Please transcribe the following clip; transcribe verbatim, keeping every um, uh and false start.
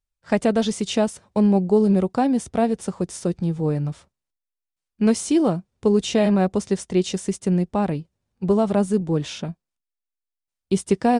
Хотя даже сейчас он мог голыми руками справиться хоть с сотней воинов. Но сила, получаемая после встречи с истинной парой, была в разы больше. Истекая